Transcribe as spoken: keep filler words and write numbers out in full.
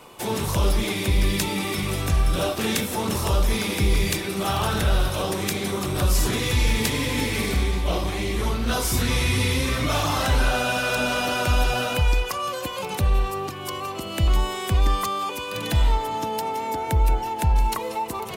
خبير لطيف خبير معنا قوي نصير قوي نصير معنا.